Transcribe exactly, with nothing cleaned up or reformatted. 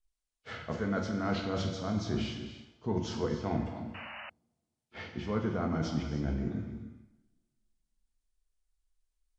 Auf der Nationalstraße zwanzig, kurz vor Étampes. Ich wollte damals nicht länger leben.